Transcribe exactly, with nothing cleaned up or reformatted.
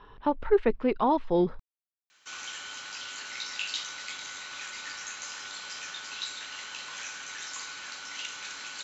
How perfectly awful.